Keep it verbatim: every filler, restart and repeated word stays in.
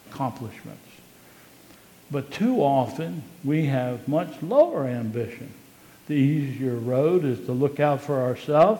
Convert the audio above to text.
accomplishments. But too often, we have much lower ambition. The easier road is to look out for ourselves